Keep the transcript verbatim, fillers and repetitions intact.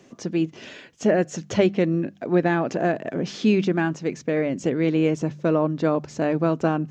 to be to, to taken without a, a huge amount of experience. It really is a full-on job. So well done.